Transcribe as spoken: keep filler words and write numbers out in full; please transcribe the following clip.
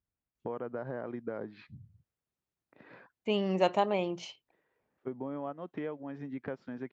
fora da realidade. Sim, exatamente. Foi bom, eu anotei algumas indicações aqui